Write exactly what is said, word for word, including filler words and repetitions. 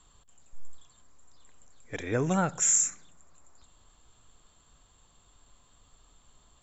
релакс